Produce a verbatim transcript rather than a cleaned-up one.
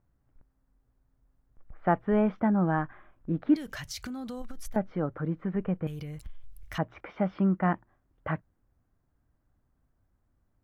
撮影したのは生きる家畜の動物たちを撮り続けている家畜写真家